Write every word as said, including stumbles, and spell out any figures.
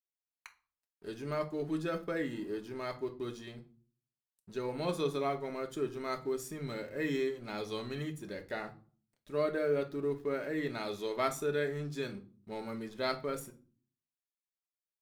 Edzumako ʋudzeƒe yi edzumako to dzi. Dzewomɔzɔzɔ la gɔme tso edzumako si me eye nàzɔ miniti ɖeka. Trɔ ɖe ɣetoɖoƒe eye nàzɔ va se ɖe engine mɔmemidzraƒe si